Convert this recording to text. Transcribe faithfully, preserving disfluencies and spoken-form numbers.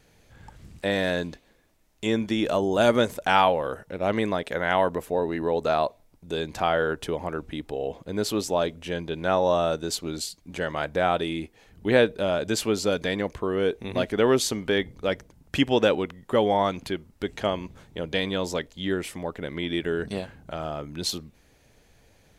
And in the eleventh hour, and I mean like an hour before we rolled out the entire to one hundred people, and this was like Jen Danella, this was Jeremiah Dowdy, we had uh, this was uh, Daniel Pruitt. Mm-hmm. Like there was some big like people that would go on to become, you know, Daniel's like years from working at MeatEater. Yeah. Um, this is